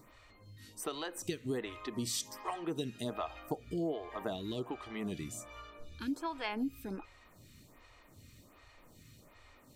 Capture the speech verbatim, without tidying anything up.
So let's get ready to be stronger than ever for all of our local communities. Until then, from